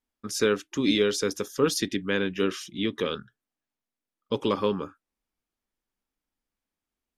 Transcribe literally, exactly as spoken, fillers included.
and served two years as the first city manager of Yukon, Oklahoma.